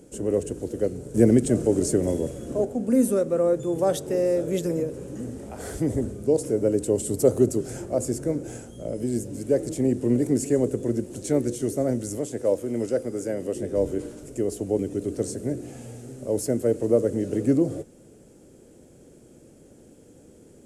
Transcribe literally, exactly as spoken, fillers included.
Ще бъде още по-така динамичен, по-агресивен отбор. Колко близо е Берое до вашите виждания? Доста е далече още от това, което аз искам. Видяхте, че ние променихме схемата поради причината, че останахме без външни халфи. Не можахме да вземем външни халфи, такива свободни, които търсихме. А освен това и продадахме и Бригидо.